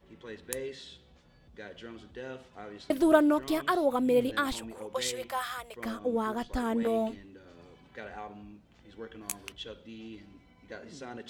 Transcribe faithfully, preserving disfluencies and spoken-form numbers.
ithurano kia arugamiriri a cukuru ucio ikahanika wa gatano.